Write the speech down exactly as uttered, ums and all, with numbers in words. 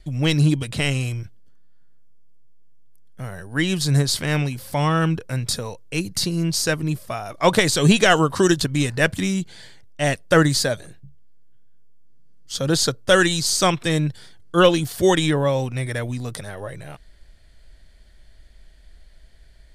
when he became... All right, Reeves and his family farmed until eighteen seventy-five. Okay, so he got recruited to be a deputy at thirty-seven. So this is a thirty-something, early forty-year-old nigga that we looking at right now.